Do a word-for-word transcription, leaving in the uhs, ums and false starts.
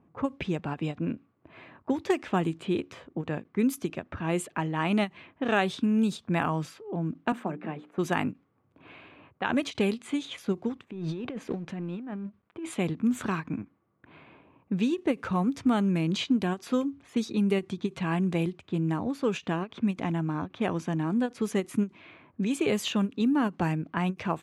kopierbar werden. Gute Qualität oder günstiger Preis alleine reichen nicht mehr aus, um erfolgreich zu sein. Damit stellt sich so gut wie jedes Unternehmen dieselben Fragen. Wie bekommt man Menschen dazu, sich in der digitalen Welt genauso stark mit einer Marke auseinanderzusetzen, wie sie es schon immer beim Einkauf